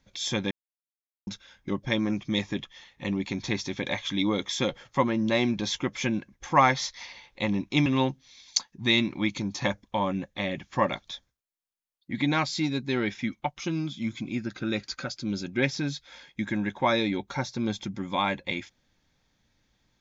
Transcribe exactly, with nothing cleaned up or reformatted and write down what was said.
so that your payment method, and we can test if it actually works. So from a name, description, price, and an email, then we can tap on add product. You can now see that there are a few options. You can either collect customers' addresses, you can require your customers to provide a